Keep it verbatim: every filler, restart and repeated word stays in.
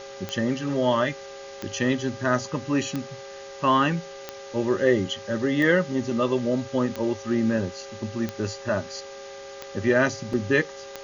the change in Y, the change in task completion time over age. Every year means another one point zero three minutes to complete this task. If you ask to predict